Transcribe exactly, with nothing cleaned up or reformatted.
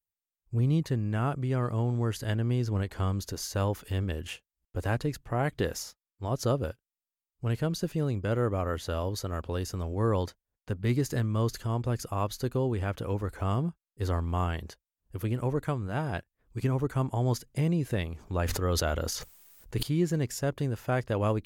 We need to not be our own worst enemies when it comes to self-image, but that takes practice, lots of it. When it comes to feeling better about ourselves and our place in the world, the biggest and most complex obstacle we have to overcome is our mind. If we can overcome that, we can overcome almost anything life throws at us. The key is in accepting the fact that while we